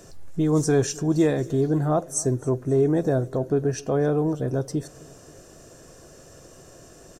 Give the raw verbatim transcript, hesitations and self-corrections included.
Wie unsere Studie ergeben hat, sind Probleme der Doppelbesteuerung relativ